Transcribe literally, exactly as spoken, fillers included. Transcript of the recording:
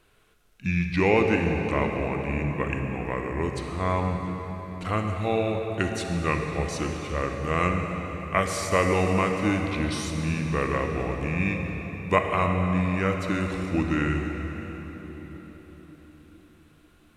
ایجاد این قوانین و این مقررات هم تنها اطمینان حاصل کردن از سلامت جسمی و روانی و امنیت خود